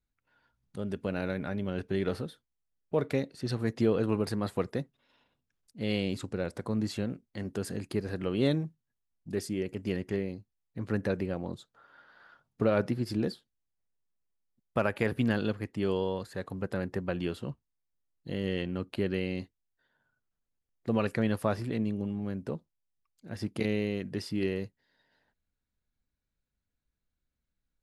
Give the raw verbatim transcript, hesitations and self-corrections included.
donde pueden haber an- animales peligrosos, porque si su objetivo es volverse más fuerte eh, y superar esta condición, entonces él quiere hacerlo bien, decide que tiene que enfrentar, digamos, pruebas difíciles para que al final el objetivo sea completamente valioso. Eh, no quiere tomar el camino fácil en ningún momento, así que decide